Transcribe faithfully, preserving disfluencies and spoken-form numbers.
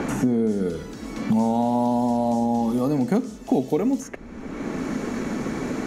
へえ。ああ、いやでも結構これも